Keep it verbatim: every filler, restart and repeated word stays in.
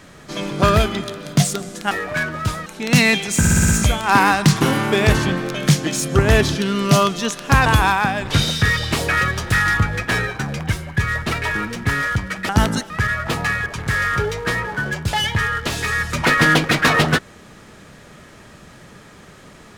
Hug you sometimes, can't decide. Confession, expression of just hide.